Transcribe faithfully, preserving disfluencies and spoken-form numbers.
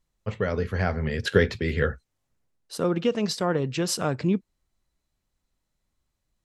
Much, Bradley, for having me. It's great to be here. So to get things started, just uh, can you